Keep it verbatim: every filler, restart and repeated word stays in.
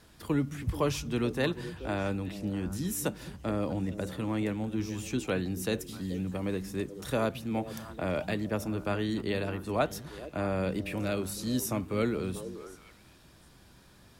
le plus proche de l'hôtel, euh, donc ligne dix. Euh, on n'est pas très loin également de Jussieu sur la ligne sept qui nous permet d'accéder très rapidement euh, à l'hypercentre de Paris et à la rive droite. Euh, et puis on a aussi Saint-Paul, euh,